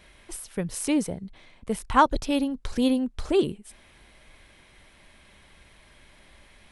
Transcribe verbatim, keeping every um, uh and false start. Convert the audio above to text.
from Susan, this palpitating, pleading please.